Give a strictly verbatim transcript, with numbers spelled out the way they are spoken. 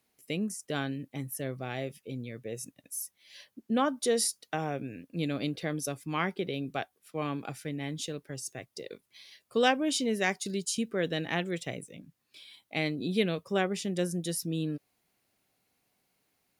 things done and survive in your business, not just um, you know in terms of marketing, but from a financial perspective. Collaboration is actually cheaper than advertising. And you know collaboration doesn't just mean